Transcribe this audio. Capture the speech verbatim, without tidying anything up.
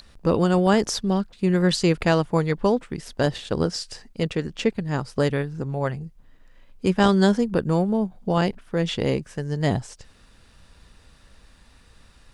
But when a white-smocked University of California poultry specialist entered the chicken house later in the morning, he found nothing but normal, white, fresh eggs in the nest.